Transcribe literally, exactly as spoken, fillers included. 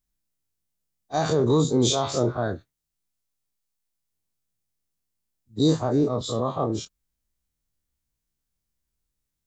آخر جزء مش أحسن حاجة، دي حقيقة بصراحة مش